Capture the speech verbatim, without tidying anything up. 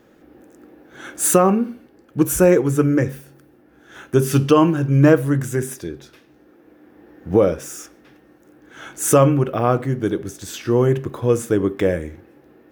Some would say it was a myth, that Sodom had never existed. Worse, some would argue that it was destroyed because they were gay.